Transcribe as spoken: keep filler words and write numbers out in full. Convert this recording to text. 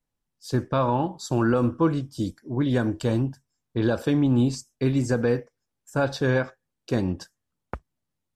Ses parents sont l'homme politique William Kent et la féministe Elizabeth Thacher Kent.